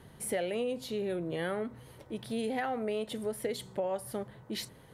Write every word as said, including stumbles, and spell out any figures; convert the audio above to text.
Excelente reunião e que realmente vocês possam estar